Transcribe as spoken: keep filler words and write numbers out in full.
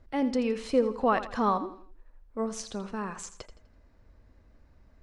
And do you feel quite calm? Rostov asked.